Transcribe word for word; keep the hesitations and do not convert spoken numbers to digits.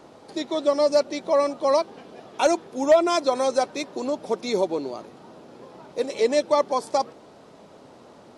জাতিকো জনজাতিকৰণ কৰক আৰু পুৰণা জনজাতি কোনো ক্ষতি হ'ব নোৱাৰে এনেকুৱা প্ৰস্তাৱ